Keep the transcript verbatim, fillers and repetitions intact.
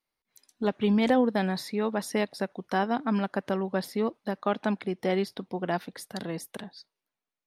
La primera ordenació va ser executada amb la catalogació d'acord amb criteris topogràfics terrestres.